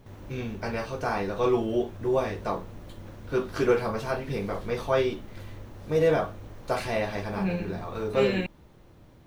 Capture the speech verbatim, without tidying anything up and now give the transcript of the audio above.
อืมอันนี้เข้าใจแล้วก็รู้ด้วยแต่คือคือโดยธรรมชาติที่เพลงแบบไม่ค่อยไม่ได้แบบจะแคร์ใครขนาดนั้นอยู่แล้วเออก็เลย